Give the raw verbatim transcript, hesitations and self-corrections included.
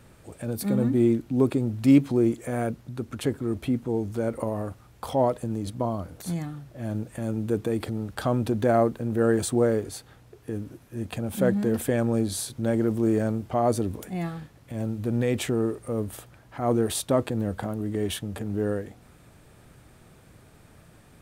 And it's mm-hmm. going to be looking deeply at the particular people that are caught in these binds, yeah. and, and that they can come to doubt in various ways. It, it can affect mm-hmm. their families negatively and positively. Yeah. And the nature of how they're stuck in their congregation can vary.